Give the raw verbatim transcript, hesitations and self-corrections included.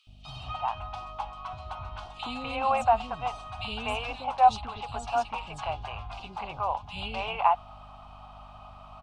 비오의 방송은 매일 새벽 두 시부터 세 시까지 그리고 매일 아침